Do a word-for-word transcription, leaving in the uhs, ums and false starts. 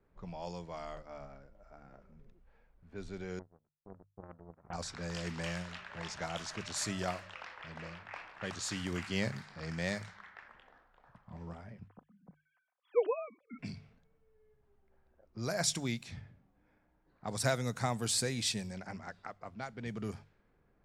welcome all of our uh, uh, visitors house today. Amen. Praise God. It's good to see y'all. Amen. Great to see you again. Amen. All right. Last week, I was having a conversation, and I'm, I, I've not been able to